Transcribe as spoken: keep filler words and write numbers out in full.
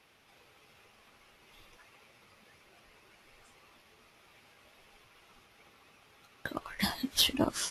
God, it's enough.